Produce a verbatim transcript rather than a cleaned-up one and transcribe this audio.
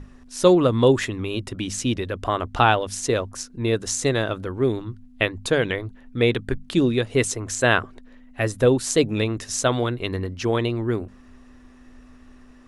Sola motioned me to be seated upon a pile of silks near the center of the room, and turning, made a peculiar hissing sound, as though signaling to someone in an adjoining room.